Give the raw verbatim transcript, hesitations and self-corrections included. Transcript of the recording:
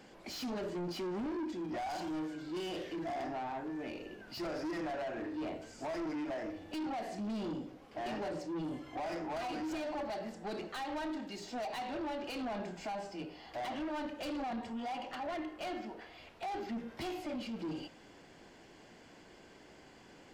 She was in Toronto. Yeah. She was here in Harare. She was here in Harare? Yes. Why were you like? It was me. Uh, it was me. Why? Why? I take over this body. I want to destroy. I don't want anyone to trust it. Uh, I don't want anyone to like. I want every every person should.